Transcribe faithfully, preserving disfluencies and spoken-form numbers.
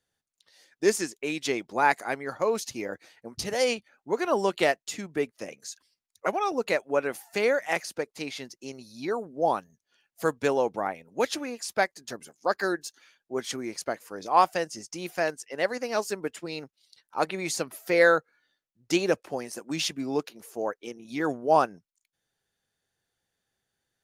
This is A J Black. I'm your host here, and today we're going to look at two big things. I want to look at what are fair expectations in year one for Bill O'Brien. What should we expect in terms of records? What should we expect for his offense, his defense, and everything else in between? I'll give you some fair data points that we should be looking for in year one